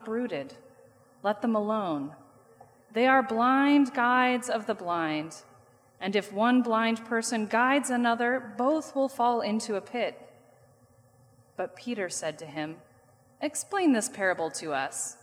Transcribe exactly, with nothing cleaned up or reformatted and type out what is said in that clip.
uprooted. Let them alone. They are blind guides of the blind, and if one blind person guides another, both will fall into a pit." But Peter said to him, "Explain this parable to us."